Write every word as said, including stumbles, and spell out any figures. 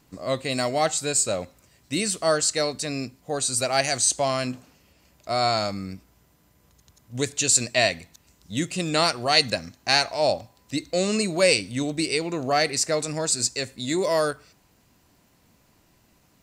Okay, now watch this, though. These are skeleton horses that I have spawned um, with just an egg. You cannot ride them at all. The only way you will be able to ride a skeleton horse is if you are